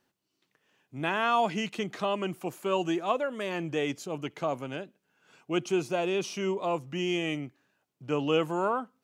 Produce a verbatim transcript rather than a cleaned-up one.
Now he can come and fulfill the other mandates of the covenant, which is that issue of being deliverer